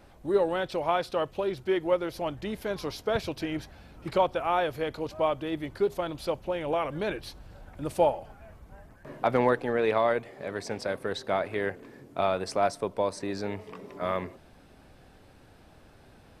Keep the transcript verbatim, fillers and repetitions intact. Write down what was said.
Rio Rancho High star plays big, whether it's on defense or special teams. He caught the eye of head coach Bob Davie and could find himself playing a lot of minutes in the fall. I've been working really hard ever since I first got here uh, this last football season. Um,